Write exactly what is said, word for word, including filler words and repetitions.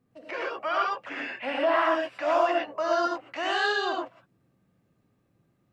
Goof boop, and now it's going boop goof.